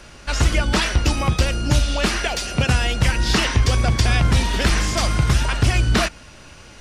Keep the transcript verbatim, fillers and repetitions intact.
I see a light through my bedroom window, but I ain't got shit with a patent pencil. I can't wait.